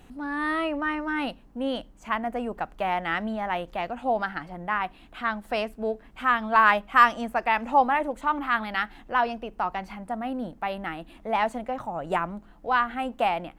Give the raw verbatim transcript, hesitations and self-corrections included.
ไม่ไม่ไม่นี่ฉันน่าจะอยู่กับแกนะมีอะไรแกก็โทรมาหาฉันได้ทาง Facebook ทาง ไลน์ ทาง Instagram โทรมาได้ทุกช่องทางเลยนะเรายังติดต่อกันฉันจะไม่หนีไปไหนแล้วฉันก็ขอย้ำว่าให้แกเนี่ย